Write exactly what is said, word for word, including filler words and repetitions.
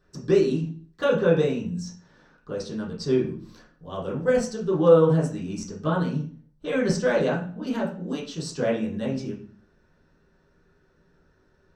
B. Cocoa beans. Question number two. While the rest of the world has the Easter Bunny, here in Australia we have which Australian native?